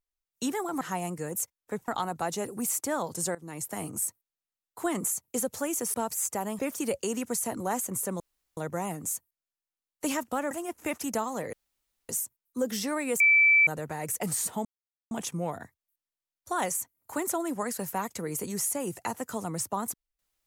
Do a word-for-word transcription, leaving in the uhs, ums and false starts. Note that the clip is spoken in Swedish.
Even when we're high-end goods, on a budget, we still deserve nice things. Quince is a place to shop stunning fifty to eighty percent less than similar brands. They have butter at fifty dollars, luxurious leather bags, and so much more. Plus, Quince only works with factories that use safe, ethical, and responsible